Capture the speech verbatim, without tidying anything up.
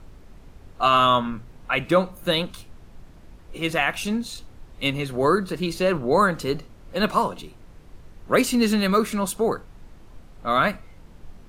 Um, I don't think his actions and his words that he said warranted an apology. Racing is an emotional sport. All right?